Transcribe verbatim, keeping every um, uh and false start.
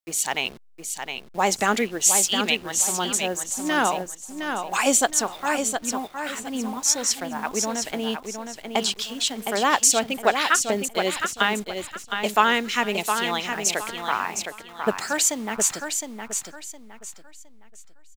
resetting, resetting. Why is boundary receiving when someone says no, no? Why is that so hard? Why is that so hard? We don't have any muscles for that. We don't have any. We don't have any education for that. So I think what happens is if I'm if I'm having a feeling and I start to cry, the person next to person next to person next to person next to person